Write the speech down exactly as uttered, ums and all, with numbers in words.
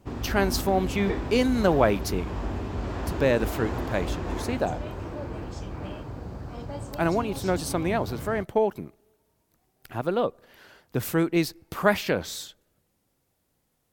transformed you in the waiting to bear the fruit of patience. You see that? And I want you to notice something else. It's very important. Have a look. The fruit is precious.